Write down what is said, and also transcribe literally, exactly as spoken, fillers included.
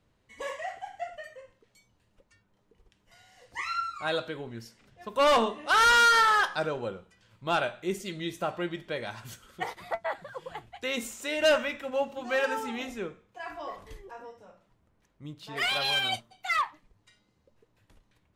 Ah, ela pegou o Mills. Socorro! Ah! Ah, não, mano. Mara, esse míssil tá proibido de pegar. Terceira vez que eu vou pro meio desse míssil. Travou. Ah, voltou. Mentira, Vai. travou não.